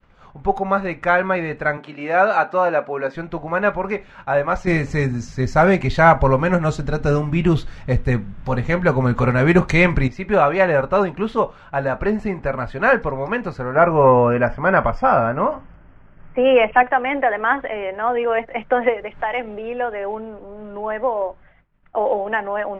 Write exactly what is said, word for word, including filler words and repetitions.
un poco más de calma y de tranquilidad a toda la población tucumana, porque además se, se, se sabe que ya por lo menos no se trata de un virus, este, por ejemplo, como el coronavirus, que en principio había alertado incluso a la prensa internacional por momentos a lo largo de la semana pasada, ¿no? Sí, exactamente. Además, eh, no digo esto de, de estar en vilo de un, un nuevo o, o una nue un